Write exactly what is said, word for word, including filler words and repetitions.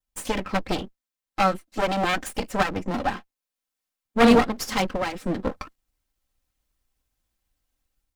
Let's get a copy of Lenny Marks Gets Away with Murder. What do you want them to take away from the book?